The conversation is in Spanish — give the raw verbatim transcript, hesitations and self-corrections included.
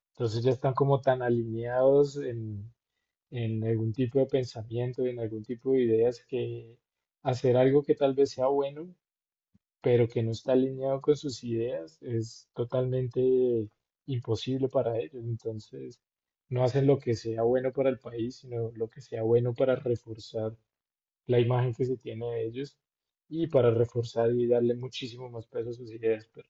Entonces ya están como tan alineados en, en algún tipo de pensamiento, en algún tipo de ideas que hacer algo que tal vez sea bueno, pero que no está alineado con sus ideas, es totalmente imposible para ellos. Entonces, no hacen lo que sea bueno para el país, sino lo que sea bueno para reforzar la imagen que se tiene de ellos y para reforzar y darle muchísimo más peso a sus ideas. Pero